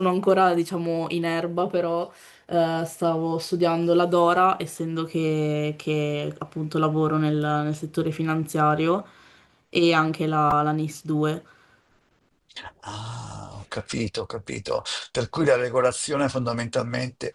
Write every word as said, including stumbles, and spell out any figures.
sono ancora, diciamo, in erba, però eh, stavo studiando la Dora, essendo che, che, appunto lavoro nel, nel settore finanziario e anche la, la NIS due. Ah, ho capito, ho capito. Per cui la regolazione fondamentalmente